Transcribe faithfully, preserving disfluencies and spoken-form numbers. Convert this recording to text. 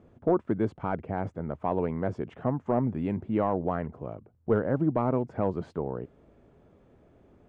Support for this podcast and the following message come from the N P R Wine Club, where every bottle tells a story.